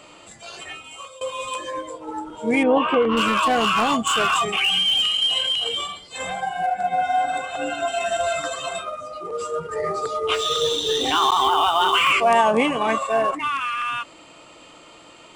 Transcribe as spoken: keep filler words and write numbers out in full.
Relocate his entire bone structure. Wow, he didn't like that.